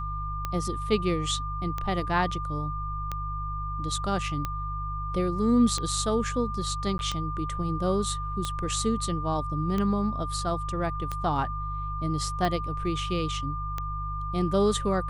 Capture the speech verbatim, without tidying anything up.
as it figures in pedagogical discussion, there looms a social distinction between those whose pursuits involve the minimum of self-directive thought and aesthetic appreciation, and those who are